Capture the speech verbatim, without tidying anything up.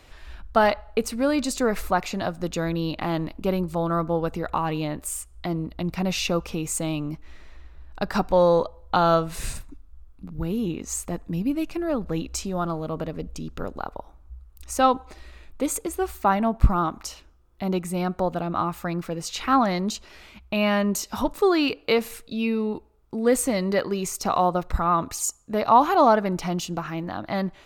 But it's really just a reflection of the journey and getting vulnerable with your audience and, and kind of showcasing a couple of ways that maybe they can relate to you on a little bit of a deeper level. So this is the final prompt and example that I'm offering for this challenge. And hopefully if you listened at least to all the prompts, they all had a lot of intention behind them. And